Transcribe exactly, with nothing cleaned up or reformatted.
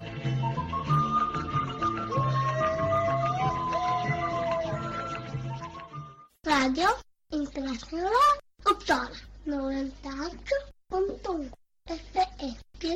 Radio Internazionale Uppsala novantotto punto uno F M.